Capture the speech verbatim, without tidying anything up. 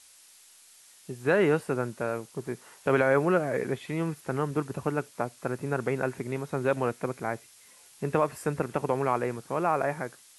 ازاي يا اسطى؟ ده انت كنت، طب العمولة عشرين يوم تستناهم دول بتاخد لك بتاع تلاتين اربعين الف جنيه مثلا زي مرتبك العادي. انت بقى في السنتر بتاخد عمولة على ايه مثلا؟ ولا على اي حاجة؟